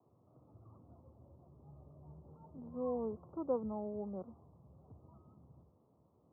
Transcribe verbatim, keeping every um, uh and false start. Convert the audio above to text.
джой кто давно умер